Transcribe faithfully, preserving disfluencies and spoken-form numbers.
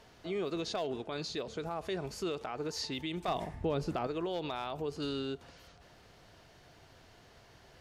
因为有这个效果的关系哦，所以它非常适合打这个骑兵豹，不管是打这个落马，或是